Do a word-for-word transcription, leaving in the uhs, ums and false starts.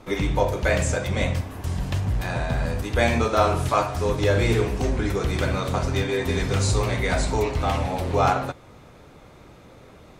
che l'hip hop pensa di me, eh, dipendo dal fatto di avere un pubblico, dipendo dal fatto di avere delle persone che ascoltano o guardano.